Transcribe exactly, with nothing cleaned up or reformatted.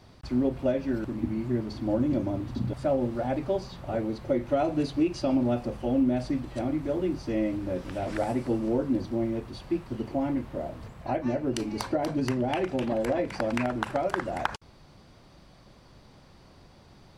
It's a real pleasure for me to be here this morning amongst fellow radicals. I was quite proud this week. Someone left a phone message at the county building saying that that radical warden is going out to speak to the climate crowd. I've never been described as a radical in my life, so I'm not proud of that.